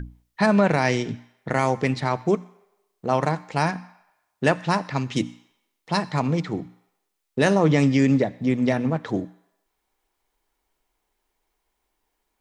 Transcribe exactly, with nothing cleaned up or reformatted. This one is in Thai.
ถ้าเมื่อไรเราเป็นชาวพุทธเรารักพระแล้วพระทำผิดพระทำไม่ถูกและเรายังยืนหยัดยืนยันว่าถูก